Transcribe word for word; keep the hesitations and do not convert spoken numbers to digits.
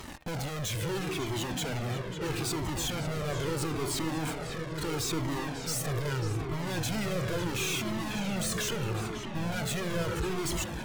Podjąć wielkie wyrzeczenie, jakie są potrzebne na drodze do cudów, które sobie stawiamy. Nadzieja daje siłę i skrzydła. Nadzieja płynie z